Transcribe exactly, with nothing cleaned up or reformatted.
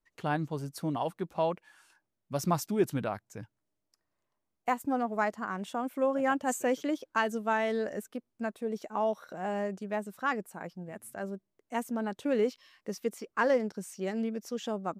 kleinen Positionen aufgebaut. Was machst du jetzt mit der Aktie? Erstmal noch weiter anschauen, Florian, tatsächlich. Also, weil es gibt natürlich auch äh, diverse Fragezeichen jetzt. Also erstmal natürlich, das wird Sie alle interessieren, liebe Zuschauer,